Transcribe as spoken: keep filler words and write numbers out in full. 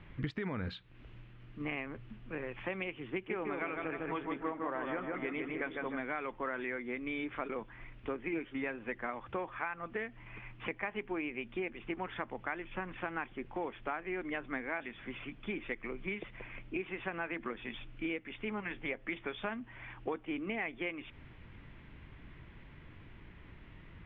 Επιστήμονες. Ναι, ε, Θέμη, έχεις δίκιο. Ο μεγάλος αριθμός μικρών κοραλιών που γεννήθηκαν στο μεγάλο κοραλιογενή ύφαλο το δύο χιλιάδες δεκαοκτώ χάνονται σε κάτι που οι ειδικοί επιστήμονες αποκάλυψαν σαν αρχικό στάδιο μιας μεγάλης φυσικής εκλογής ίσης αναδίπλωσης. Οι επιστήμονες διαπίστωσαν ότι η νέα γέννηση